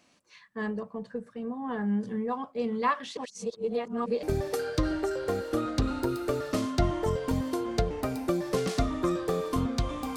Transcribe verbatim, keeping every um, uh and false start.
Euh, donc, on trouve vraiment un, une, une large...